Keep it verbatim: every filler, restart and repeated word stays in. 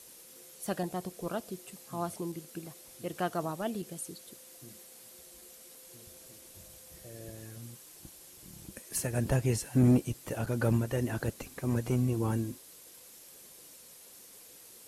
sagantaa tokko irratti jechuudha hawaasni bilbila ergaa gabaabaa liigasi jechuudha. Sagantaa keessaan itti akka gammadan akka itti gammadeen waan